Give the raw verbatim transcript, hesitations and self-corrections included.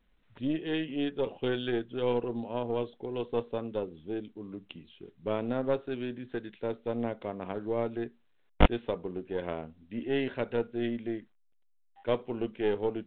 D A e etsa kgoeletso ya hore moaho wa sekolo sa Sandersville o lokiswe. Bana ba sebedisa ditlase tsa nakwana ha jwale tse sa bolokehang. D A e kgathatsehile ka polokeho le